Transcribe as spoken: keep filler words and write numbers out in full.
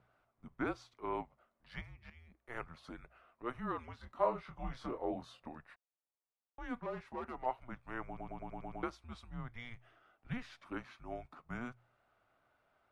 The Best of G G Anderson, hier an musikalische Grüße aus Deutschland. Wir gleich weitermachen mit mehr Modest müssen wir die Lichtrechnung bilden.